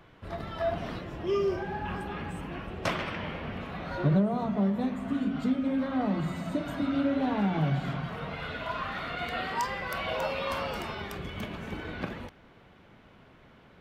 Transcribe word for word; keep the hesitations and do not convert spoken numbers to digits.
And they're off our next heat, junior girls, sixty meter dash.